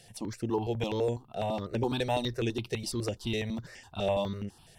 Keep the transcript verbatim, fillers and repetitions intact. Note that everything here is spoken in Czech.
co už tu dlouho bylo, uh, nebo minimálně ty lidi, kteří jsou zatím, um,